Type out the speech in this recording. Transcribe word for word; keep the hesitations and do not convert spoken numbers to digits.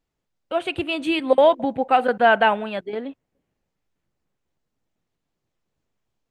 Eu achei que vinha de lobo por causa da, da unha dele.